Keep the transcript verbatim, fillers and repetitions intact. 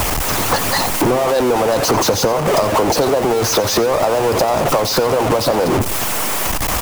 No havent nomenat successor, el Consell d'Administració ha de votar pel seu reemplaçament.